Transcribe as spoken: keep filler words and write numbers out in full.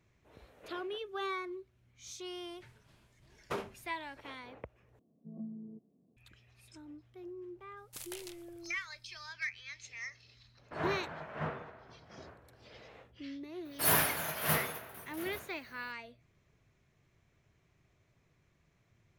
Tell me when she said okay. Something about you. Yeah, like she'll ever answer. Maybe. I'm gonna say hi.